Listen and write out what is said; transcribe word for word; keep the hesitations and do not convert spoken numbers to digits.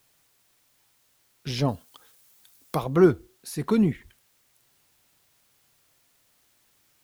Jean. — Parbleu ! c'est connu.